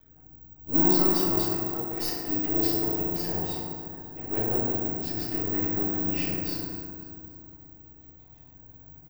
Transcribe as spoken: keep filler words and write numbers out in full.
Users must be complicit details about themselves and whether they exist in medical conditions.